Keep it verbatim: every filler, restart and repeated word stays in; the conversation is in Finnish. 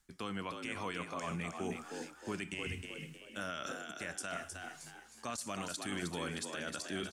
toimiva keho, joka on niinku kuitenkin, äh, tiedätkö, kasvanut tästä hyvinvoinnista ja tästä